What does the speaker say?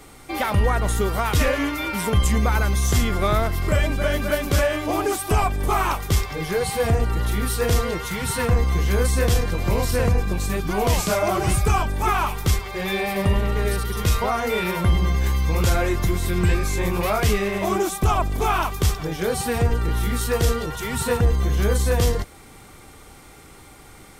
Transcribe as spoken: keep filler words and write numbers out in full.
Car moi dans ce rap, ils ont du mal à me suivre, hein. Bang, bang, bang, bang, on ne stoppe pas. Mais je sais que tu sais, et tu sais que je sais, donc on sait, donc c'est bon ça. On ne stoppe pas. Et est-ce que tu croyais qu'on allait tous se laisser noyer? On ne stoppe pas. Mais je sais que tu sais, et tu sais que je sais.